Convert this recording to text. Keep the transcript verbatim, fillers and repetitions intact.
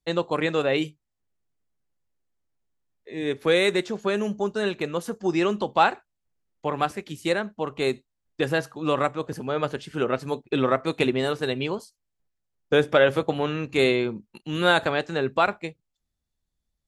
yendo corriendo de ahí. Eh, fue, de hecho, fue en un punto en el que no se pudieron topar, por más que quisieran, porque ya sabes lo rápido que se mueve Master Chief y lo rápido, lo rápido que elimina a los enemigos. Entonces, para él fue como un, que, una caminata en el parque.